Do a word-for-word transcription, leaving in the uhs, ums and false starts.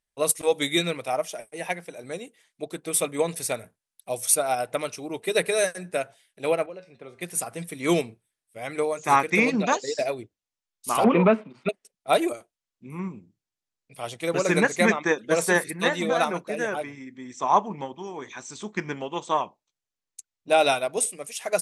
خلاص اللي هو بيجنر ما تعرفش اي حاجه في الالماني، ممكن توصل بي واحد في سنه او في ثمانية شهور. وكده كده انت اللي هو انا بقول لك انت لو ذاكرت ساعتين في اليوم، فاهم؟ اللي هو انت ذاكرت ساعتين مده قليله بس؟ قوي. ساعتين معقولة؟ بس بالظبط، ايوه. امم فعشان كده بقول بس لك ده انت الناس كده ما مت... عملتش ولا بس سيلف الناس ستادي ولا بقى لو عملت اي كده حاجه. بي... بيصعبوا الموضوع ويحسسوك ان الموضوع صعب. لا لا لا، بص مفيش حاجه